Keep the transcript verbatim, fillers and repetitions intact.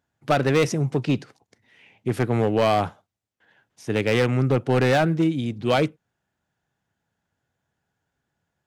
un par de veces, un poquito. Y fue como, wow, se le cayó el mundo al pobre Andy, y Dwight